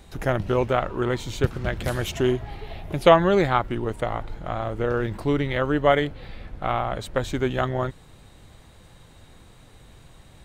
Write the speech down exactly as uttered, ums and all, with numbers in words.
to kind of build that relationship and that chemistry. And so I'm really happy with that. Uh, they're including everybody, uh, especially the young ones.